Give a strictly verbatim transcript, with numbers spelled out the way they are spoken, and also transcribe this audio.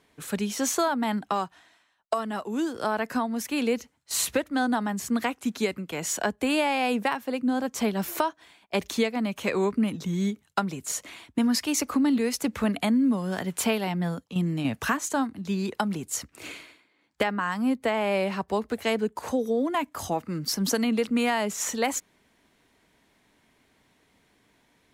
Fordi så sidder man og ånder ud, og der kommer måske lidt spyt med, når man sådan rigtig giver den gas. Og det er i hvert fald ikke noget, der taler for, at kirkerne kan åbne lige om lidt. Men måske så kunne man løse det på en anden måde, og det taler jeg med en præst om lige om lidt. Der er mange, der har brugt begrebet coronakroppen som sådan en lidt mere slask